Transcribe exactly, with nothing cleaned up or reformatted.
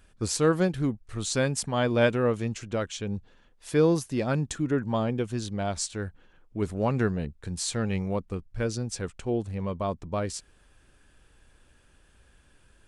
The servant who presents my letter of introduction fills the untutored mind of his master with wonderment concerning what the peasants have told him about the bison.